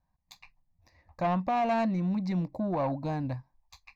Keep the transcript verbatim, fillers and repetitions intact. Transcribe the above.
Kampala ni mji mkuu wa Uganda.